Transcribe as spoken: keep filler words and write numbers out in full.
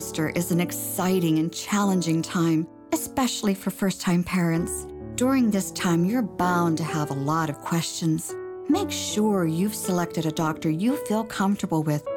is an exciting and challenging time, especially for first-time parents. During this time, you're bound to have a lot of questions. Make sure you've selected a doctor you feel comfortable with